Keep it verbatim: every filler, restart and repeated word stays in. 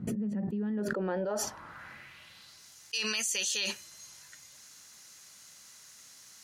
desactivan los comandos M C G.